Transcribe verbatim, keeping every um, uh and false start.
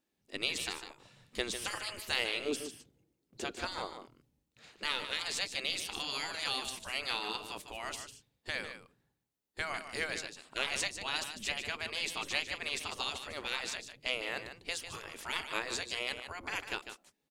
And Esau, concerning things to come. Now, Isaac and Esau are the offspring of, of course, who? Who, are, who is it? Isaac was Jacob and Esau. Jacob and Esau, the offspring of Isaac and his wife, right? Isaac and Rebekah.